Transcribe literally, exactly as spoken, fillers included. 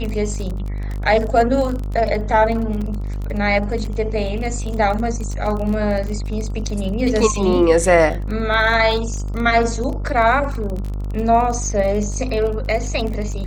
assim. Aí quando eu tava em, na época de T P M, assim, dá umas, algumas espinhas pequenininhas, pequenininhas, assim. é. Mas, mas o cravo, nossa, é, eu, é sempre assim.